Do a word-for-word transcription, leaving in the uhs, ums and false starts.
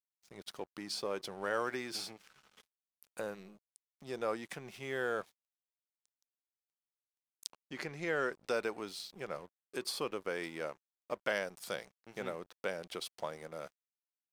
I think it's called B-Sides and Rarities. Mm-hmm. And, you know, you can hear, you can hear that it was, you know, it's sort of a, uh, a band thing, mm-hmm. you know, the band just playing in a,